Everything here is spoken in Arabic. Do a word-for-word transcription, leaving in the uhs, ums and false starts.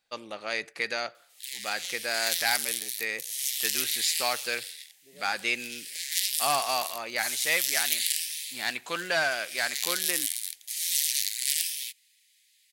توصل لغاية كده، وبعد كده تعمل ت- تدوس ستارتر، بعدين اه اه اه يعني شايف يعني يعني كل يعني كل ال-